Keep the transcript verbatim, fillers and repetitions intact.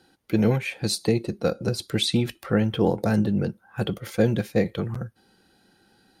Binoche has stated that this perceived parental abandonment had a profound effect on her.